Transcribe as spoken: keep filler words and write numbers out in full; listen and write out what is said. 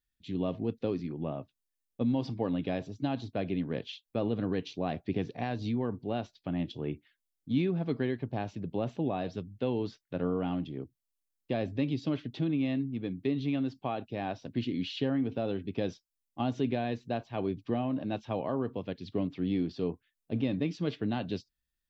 you love with those you love. But most importantly, guys, it's not just about getting rich, it's about living a rich life, because as you are blessed financially, you have a greater capacity to bless the lives of those that are around you. Guys, thank you so much for tuning in. You've been binging on this podcast. I appreciate you sharing with others, because honestly, guys, that's how we've grown, and that's how our ripple effect has grown through you. So again, thanks so much for not just